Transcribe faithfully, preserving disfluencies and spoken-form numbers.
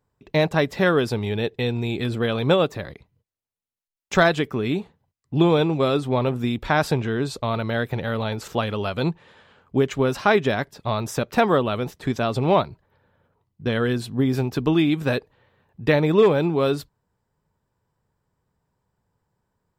anti-terrorism unit in the Israeli military. Tragically, Lewin was one of the passengers on American Airlines Flight eleven, which was hijacked on September eleventh, two thousand one. There is reason to believe that Danny Lewin was